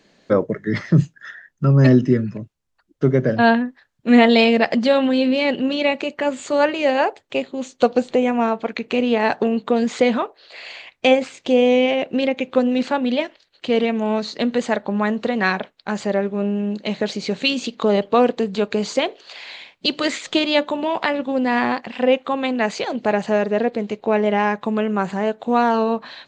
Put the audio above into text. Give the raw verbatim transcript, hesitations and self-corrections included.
Pero porque no me da el tiempo. ¿Tú qué tal? Ah, me alegra. Yo muy bien. Mira qué casualidad que justo pues te llamaba porque quería un consejo. Es que, mira que con mi familia queremos empezar como a entrenar, a hacer algún ejercicio físico, deportes, yo qué sé. Y pues quería como alguna recomendación para saber de repente cuál era como el más adecuado,